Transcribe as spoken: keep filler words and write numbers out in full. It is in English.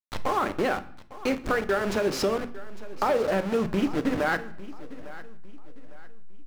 Fine, yeah. If Frank Grimes had a son, I have no beef with him.